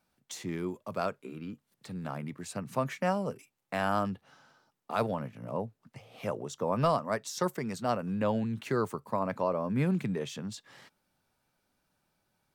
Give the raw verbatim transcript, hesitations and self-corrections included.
to about eighty to ninety percent functionality. And I wanted to know what the hell was going on, right? Surfing is not a known cure for chronic autoimmune conditions.